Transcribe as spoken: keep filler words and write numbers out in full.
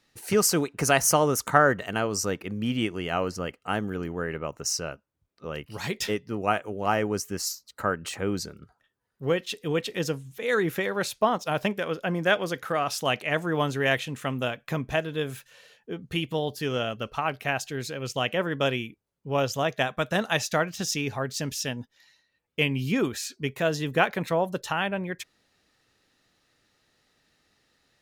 feel so because I saw this card and I was like, immediately, I was like, I'm really worried about this set. Like, right? It, why? Why was this card chosen? Which, which is a very fair response. I think that was. I mean, that was across like everyone's reaction, from the competitive people to the the podcasters. It was like everybody was like that. But then I started to see Hard Simpson in use because you've got control of the tide on your turn.